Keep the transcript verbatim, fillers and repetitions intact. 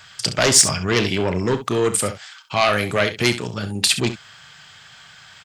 the baseline, really. You want to look good for hiring great people, and we